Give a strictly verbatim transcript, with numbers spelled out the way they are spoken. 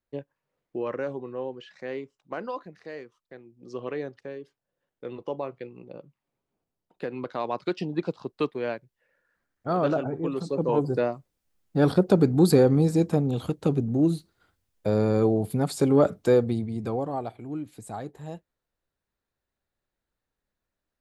ووراهم ان هو مش خايف، مع ان هو كان خايف، كان ظاهريا خايف، لانه طبعا كان كان ما اعتقدش ان دي كانت خطته يعني. اه لا، دخل هي بكل الخطة ثقة باظت. وبتاع. هي الخطة بتبوظ، هي ميزتها ان الخطة بتبوظ. آه وفي نفس الوقت بي بيدوروا على حلول في ساعتها.